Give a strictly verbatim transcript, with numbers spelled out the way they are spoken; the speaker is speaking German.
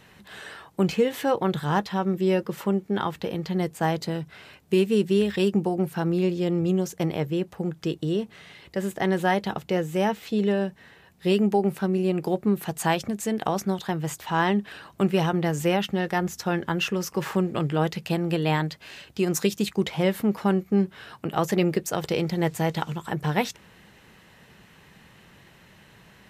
Und Hilfe und Rat haben wir gefunden auf der Internetseite w w w punkt regenbogenfamilien Bindestrich n r w punkt d e. Das ist eine Seite, auf der sehr viele Regenbogenfamiliengruppen verzeichnet sind aus Nordrhein-Westfalen. Und wir haben da sehr schnell ganz tollen Anschluss gefunden und Leute kennengelernt, die uns richtig gut helfen konnten. Und außerdem gibt es auf der Internetseite auch noch ein paar Rechte.